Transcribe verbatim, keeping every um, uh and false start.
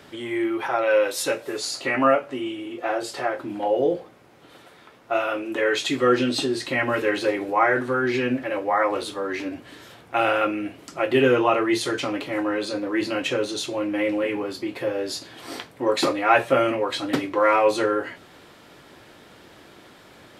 you how to set this camera up, the Aztec Mole. Um, there's two versions to this camera. There's a wired version and a wireless version. Um, I did a lot of research on the cameras, and the reason I chose this one mainly was because it works on the iPhone, it works on any browser.